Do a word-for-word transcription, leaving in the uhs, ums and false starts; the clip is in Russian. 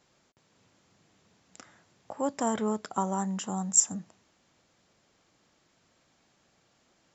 кот орет алан джонсон